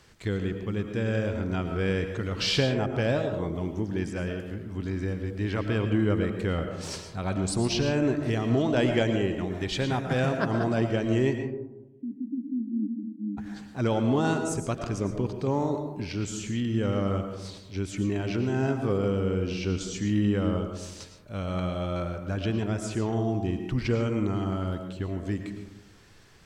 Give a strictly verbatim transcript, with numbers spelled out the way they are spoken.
que les prolétaires n'avaient que leur chaîne à perdre, donc vous, vous, les, avez, vous les avez déjà perdus avec euh, la radio sans chaîne, et un monde à y gagner. Donc des chaînes à perdre, un monde à y gagner. Alors moi, c'est pas très important, je suis, euh, je suis né à Genève, euh, je suis euh, euh, de la génération des tout jeunes euh, qui ont vécu